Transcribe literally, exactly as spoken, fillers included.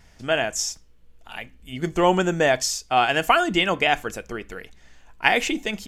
minutes, I, you can throw him in the mix. Uh, and then finally, Daniel Gafford's at three three. I actually think